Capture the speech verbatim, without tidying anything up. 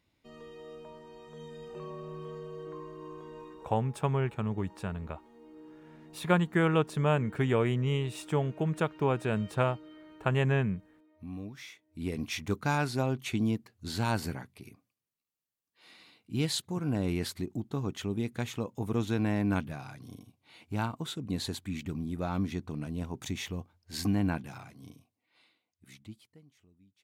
검첨을 겨누고 있지 않은가. 시간이 꽤 흘렀지만 그 여인이 시종 꼼짝도 하지 않자 다니엘은 Muž jenž dokázal činit zázraky. Je sporné, jestli u toho člověka šlo o vrozené nadání. Já osobně se spíš domnívám, že to na něho přišlo z nenadání. Vždyť ten človíček